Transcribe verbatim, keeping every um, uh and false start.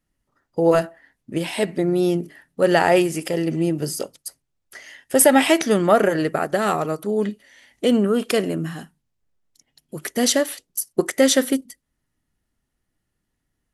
هو بيحب مين ولا عايز يكلم مين بالظبط. فسمحت له المرة اللي بعدها على طول إنه يكلمها. واكتشفت واكتشفت